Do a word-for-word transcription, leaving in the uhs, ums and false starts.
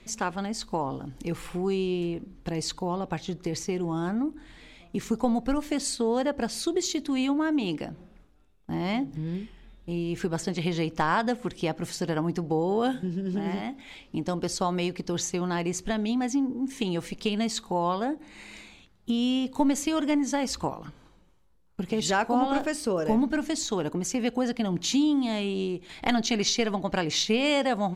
Estava na escola. Eu fui para a escola a partir do terceiro ano e fui como professora para substituir uma amiga, né? Uhum. E fui bastante rejeitada, porque a professora era muito boa, uhum. né? Então, o pessoal meio que torceu o nariz para mim, mas, enfim, eu fiquei na escola e comecei a organizar a escola. Porque a Já escola, como professora? Como professora. Comecei a ver coisa que não tinha e... É, não tinha lixeira, vão comprar lixeira, vão